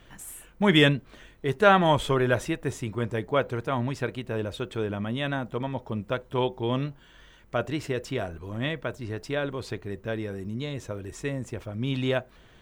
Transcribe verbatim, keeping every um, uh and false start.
Muy bien, estamos sobre las siete cincuenta y cuatro, estamos muy cerquita de las ocho de la mañana, tomamos contacto con Patricia Chialbo, ¿eh? Patricia Chialbo, secretaria de Niñez, Adolescencia, Familia